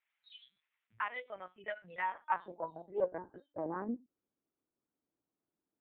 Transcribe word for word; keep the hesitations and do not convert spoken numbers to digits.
¿Ha reconocido mirar a su compatriota catalán?